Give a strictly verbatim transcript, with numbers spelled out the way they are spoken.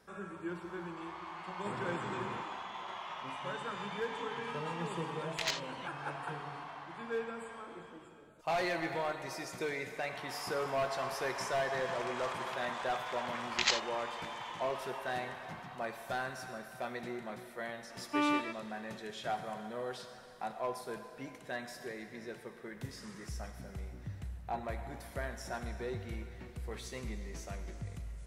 video sudah ini, coba coba itu. Istersen videoyu koymayın. Hi everyone, this is Toy. Thank you so much. I'm so excited. I would love to thank Daft Punk Music Awards. Also thank my fans, my family, my friends, especially my manager Shahram Noors, and also a big thanks to A V Z for producing this song for me, and my good friend Sami Begi for singing this song with me.